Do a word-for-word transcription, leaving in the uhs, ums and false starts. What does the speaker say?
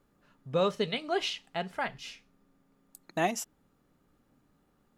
both in English and French. Nice.